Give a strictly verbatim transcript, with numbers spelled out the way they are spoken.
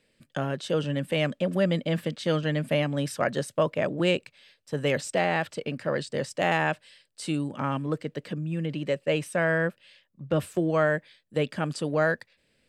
uh, children and family, and women, infant, children, and families. So I just spoke at W I C to their staff to encourage their staff to um, look at the community that they serve before they come to work.